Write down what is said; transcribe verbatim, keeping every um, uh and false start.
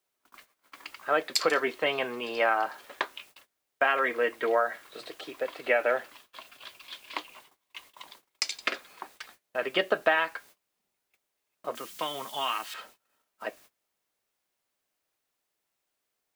I like to put everything in the uh, battery lid door just to keep it together. Now to get the back of the phone off, I